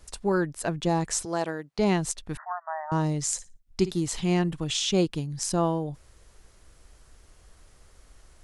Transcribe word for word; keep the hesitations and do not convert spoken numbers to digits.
Words of Jack's letter danced before my eyes. Dickie's hand was shaking so.